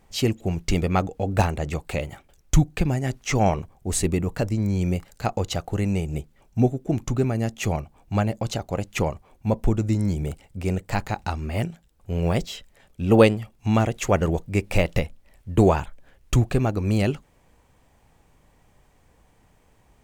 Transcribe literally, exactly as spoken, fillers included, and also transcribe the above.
chiel kuom timbe mag oganda jo Kenya. Tuke manyachon osebedo kadhi nyime ka ochakore nene. Moko kuom tuke manyachon mane ochakore chon ma pod dhi nyime gin kaka amen, ng'wech, lweny mar chwadruok gi kete, dwar, tuke mag miel